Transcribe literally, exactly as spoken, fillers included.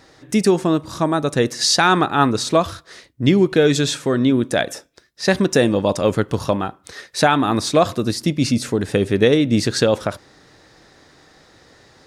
De titel van het programma dat heet Samen aan de slag, nieuwe keuzes voor een nieuwe tijd. Zeg meteen wel wat over het programma. Samen aan de slag, dat is typisch iets voor de V V D die zichzelf graag